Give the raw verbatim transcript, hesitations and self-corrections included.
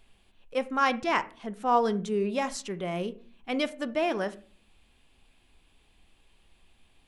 If my debt had fallen due yesterday, and if the bailiff